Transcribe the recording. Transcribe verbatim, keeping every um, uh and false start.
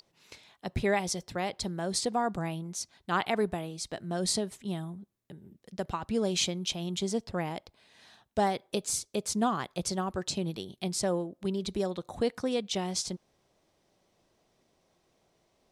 appear as a threat to most of our brains, not everybody's, but most of, you know, the population, change is a threat, but it's it's not. It's an opportunity. And so we need to be able to quickly adjust. And